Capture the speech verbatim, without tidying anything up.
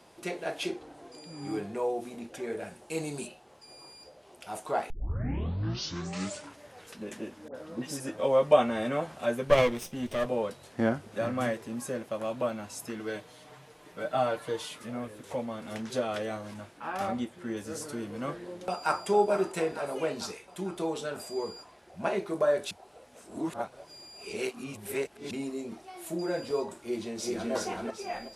take that chip, mm. you will now be declared an enemy of Christ. This is our banner, you know, as the Bible speaks about. Yeah. The Almighty Himself have a banner still where, where all flesh, you know, come and enjoy and, and give praises to Him, you know. October the tenth on a Wednesday, two thousand four, Microbiome, meaning Food and Drug Agency.